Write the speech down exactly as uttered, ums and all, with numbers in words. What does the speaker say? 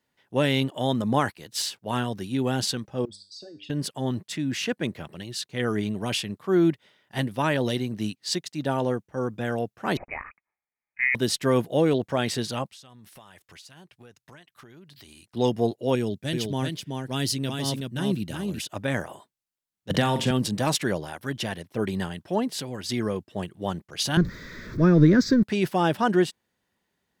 weighing on the markets while the U S imposed sanctions on two shipping companies carrying Russian crude and violating the sixty dollars per barrel price cap. This drove oil prices up some five percent, with Brent crude, the global oil benchmark, benchmark rising above, rising above ninety dollars a barrel. The Dow Jones Industrial Average added thirty-nine points, or zero point one percent, while the S and P five hundred